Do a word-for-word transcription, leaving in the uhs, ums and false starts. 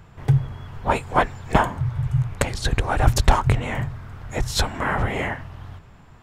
Wait, what? No. Okay, so do I have to talk in here? It's somewhere over here.